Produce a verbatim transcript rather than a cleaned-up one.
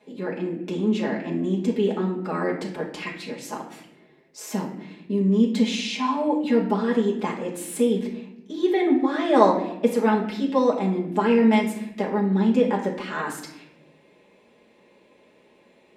you're in danger and need to be on guard to protect yourself. So you need to show your body that it's safe, even while it's around people and environments that remind it of the past.